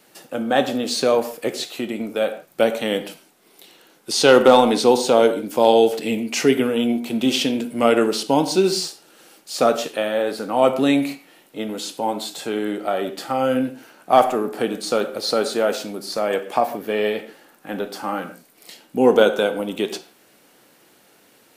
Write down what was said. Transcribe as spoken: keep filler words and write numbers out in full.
Imagine yourself executing that backhand. The cerebellum is also involved in triggering conditioned motor responses, such as an eye blink in response to a tone after repeated so association with, say, a puff of air and a tone. More about that when you get to